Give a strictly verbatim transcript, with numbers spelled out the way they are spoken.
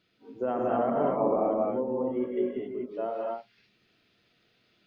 nzamaraho abantu bo muri Egiputa